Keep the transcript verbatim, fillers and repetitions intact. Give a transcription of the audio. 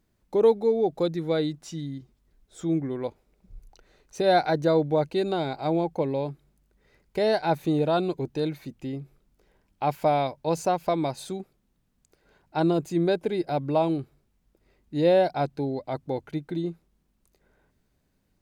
korogo kodiva iti sunglolo se ajau buakena awakolo ke afiran hotel fiti afa osafa masu anantimetri ablang ye atu akpo krikri